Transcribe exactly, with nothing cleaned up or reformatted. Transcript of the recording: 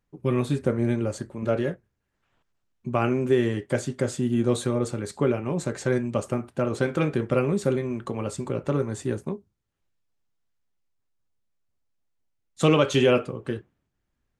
bueno, no sé si también en la secundaria, van de casi casi doce horas a la escuela, ¿no? O sea, que salen bastante tarde. O sea, entran temprano y salen como a las cinco de la tarde, me decías, ¿no? Solo bachillerato, ok.